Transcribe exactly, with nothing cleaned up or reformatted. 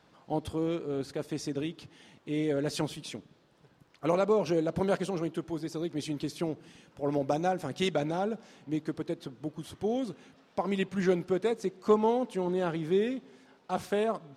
entre euh, ce qu'a fait Cédric et euh, la science-fiction. Alors d'abord, je, la première question que j'ai envie de te poser, Cédric, mais c'est une question probablement banale, enfin qui est banale, mais que peut-être beaucoup se posent, parmi les plus jeunes peut-être, c'est comment tu en es arrivé à faire